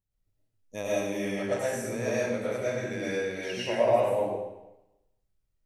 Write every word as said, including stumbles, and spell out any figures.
يعني بحس ان هي من الافلام اللي اللي مش بعرف افوت.